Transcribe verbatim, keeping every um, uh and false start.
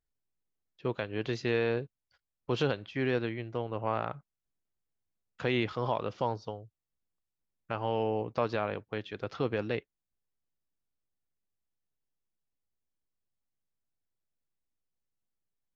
就感觉这些不是很剧烈的运动的话，可以很好的放松，然后到家了也不会觉得特别累。